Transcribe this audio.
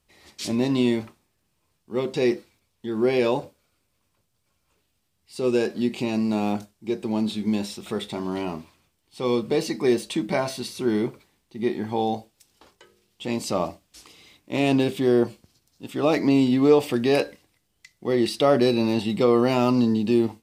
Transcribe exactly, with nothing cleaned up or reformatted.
And then you rotate your rail so that you can uh, get the ones you've missed the first time around. So basically it's two passes through to get your whole chainsaw. And if you're if you're like me, you will forget where you started, and as you go around and you do